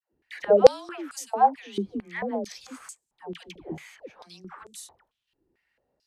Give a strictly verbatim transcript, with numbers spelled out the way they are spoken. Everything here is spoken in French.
Tout d'abord, il faut savoir que je suis une amatrice de podcasts. J'en écoute